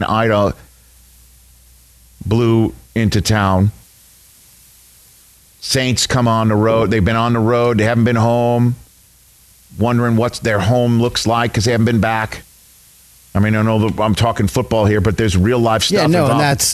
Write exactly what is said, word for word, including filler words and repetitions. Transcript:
Ida blew into town. Saints come on the road. They've been on the road. They haven't been home. Wondering what their home looks like because they haven't been back. I mean, I know that I'm talking football here, but there's real life stuff. Yeah, no, involved. And that's